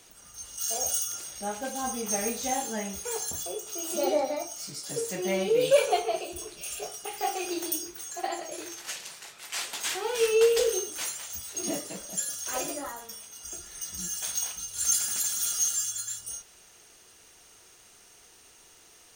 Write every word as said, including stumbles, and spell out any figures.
Love the puppy very gently. She's just a baby.